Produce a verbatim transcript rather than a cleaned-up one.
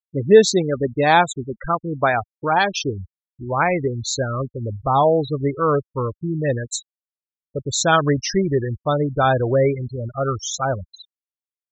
The hissing of the gas was accompanied by a thrashing, writhing sound from the bowels of the earth for a few minutes, but the sound retreated and finally died away into an utter silence.